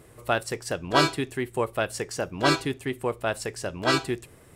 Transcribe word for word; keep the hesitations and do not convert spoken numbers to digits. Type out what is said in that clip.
five, six, seven. one, two, three, four, five, six, seven. one, two, three, four, five, six, seven. one, two, three.